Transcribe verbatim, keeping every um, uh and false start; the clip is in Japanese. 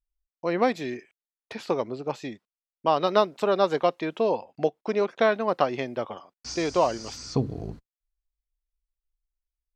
いまいちテストが難しい。まあ、ななそれはなぜかっていうと、モックに置き換えるのが大変だからっていうとはあります。そう